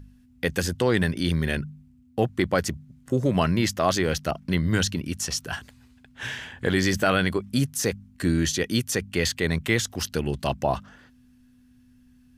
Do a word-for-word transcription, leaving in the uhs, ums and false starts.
että se toinen ihminen oppii paitsi puhumaan niistä asioista, niin myöskin itsestään. Eli siis tällainen niin kuin itsekkyys ja itsekeskeinen keskustelutapa